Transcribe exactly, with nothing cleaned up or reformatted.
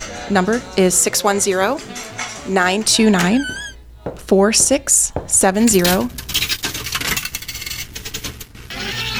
Number is six one zero, nine two nine, four six seven zero.